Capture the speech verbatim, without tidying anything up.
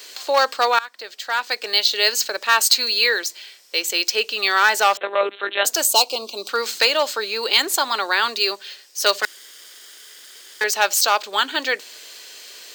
for proactive traffic initiatives for the past two years. They say taking your eyes off the road for just a second can prove fatal for you and someone around you. So far, have stopped one hundred